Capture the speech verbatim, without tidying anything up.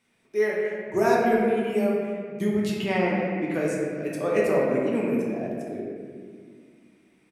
There, grab your medium, do what you can because it's it's all good. Even when it's bad, it's good.